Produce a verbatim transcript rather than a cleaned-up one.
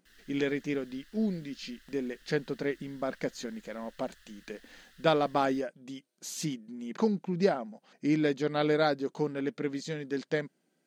il ritiro di undici delle centotré imbarcazioni che erano partite dalla baia di Sydney. Concludiamo il giornale radio con le previsioni del tempo